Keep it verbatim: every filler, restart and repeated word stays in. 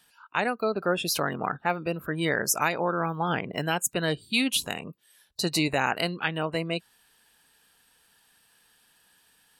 I don't go to the grocery store anymore. Haven't been for years. I order online, and that's been a huge thing to do that. And I know they make